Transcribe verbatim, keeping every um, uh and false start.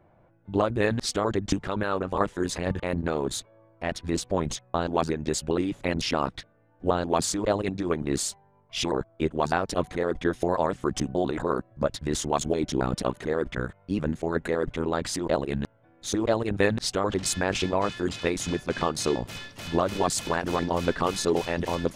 Blood then started to come out of Arthur's head and nose. At this point, I was in disbelief and shocked. Why was Sue Ellen doing this? Sure, it was out of character for Arthur to bully her, but this was way too out of character, even for a character like Sue Ellen. Sue Ellen then started smashing Arthur's face with the console. Blood was splattering on the console and on the